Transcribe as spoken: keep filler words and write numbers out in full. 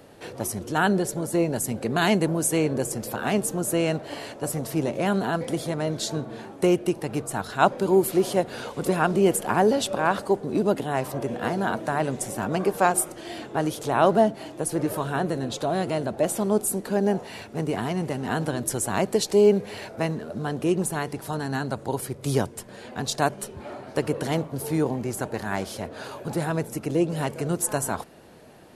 Das sind Landesmuseen, das sind Gemeindemuseen, das sind Vereinsmuseen, da sind viele ehrenamtliche Menschen tätig, da gibt es auch hauptberufliche. Und wir haben die jetzt alle sprachgruppenübergreifend in einer Abteilung zusammengefasst, weil ich glaube, dass wir die vorhandenen Steuergelder besser nutzen können, wenn die einen den anderen zur Seite stehen, wenn man gegenseitig voneinander profitiert, anstatt der getrennten Führung dieser Bereiche. Und wir haben jetzt die Gelegenheit genutzt, das auch